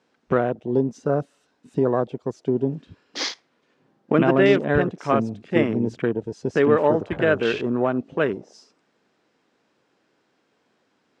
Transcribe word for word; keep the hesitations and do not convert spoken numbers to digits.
Brad Linseth, theological student. When Melanie the day of Erickson, Pentecost came, the they were all the together parish. in one place.